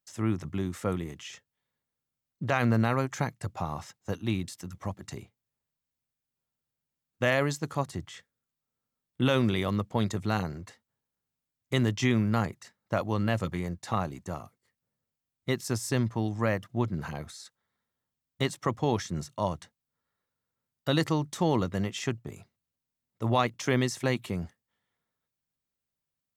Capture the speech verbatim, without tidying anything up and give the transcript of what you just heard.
through the blue foliage, down the narrow tractor path that leads to the property. There is the cottage, lonely on the point of land, in the June night that will never be entirely dark. It's a simple red wooden house, its proportions odd, a little taller than it should be. The white trim is flaking.